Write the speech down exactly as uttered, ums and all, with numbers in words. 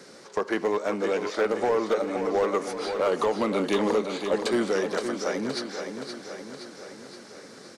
for people in the legislative world and in the world of uh, government and dealing with it are two very different things.